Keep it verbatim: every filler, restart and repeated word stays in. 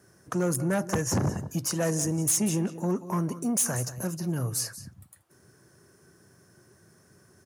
Closed method utilizes an incision hole on the inside of the nose.